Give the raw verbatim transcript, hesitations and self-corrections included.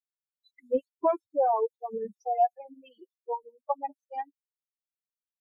Discursión comencé y aprendí con un comerciante